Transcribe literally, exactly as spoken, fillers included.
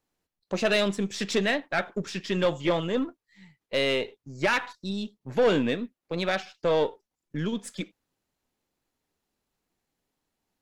posiadającym przyczynę, tak, uprzyczynowionym, jak i wolnym, ponieważ to ludzki